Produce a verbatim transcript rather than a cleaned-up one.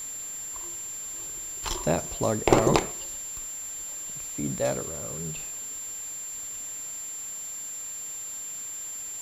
that plug out, feed that around.